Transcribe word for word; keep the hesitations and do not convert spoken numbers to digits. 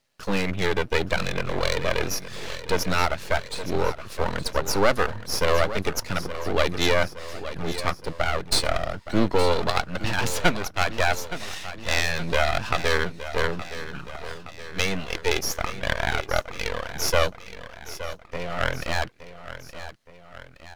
claim here that they've done it in a way that is does not affect your performance whatsoever. So I think it's kind of a cool idea. And we talked about uh, Google a lot in the past on this podcast, and uh, how they're they're mainly based on their ad revenue, and so so they are an ad. They are an ad. They are an ad.